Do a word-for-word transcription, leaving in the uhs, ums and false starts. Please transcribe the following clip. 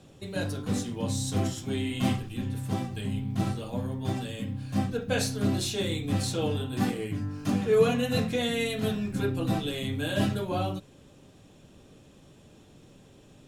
Metal, cause she was so sweet, a beautiful dame with a horrible name. The pester and the shame, it's all in the game. They went and it came, and crippled and lame, and the wild